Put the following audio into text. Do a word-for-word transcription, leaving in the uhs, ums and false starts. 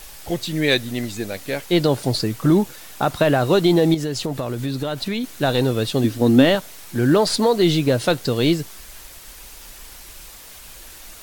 continuer à dynamiser Dunkerque et d'enfoncer le clou. Après la redynamisation par le bus gratuit, la rénovation du front de mer, le lancement des Gigafactories